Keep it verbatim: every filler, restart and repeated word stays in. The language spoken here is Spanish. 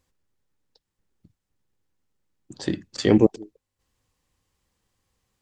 Sí, cien por ciento.